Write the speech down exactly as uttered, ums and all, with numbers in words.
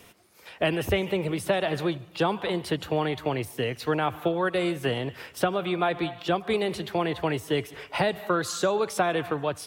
And the same thing can be said as we jump into twenty twenty-six. We're now four days in. Some of you might be jumping into twenty twenty-six head first, so excited for what's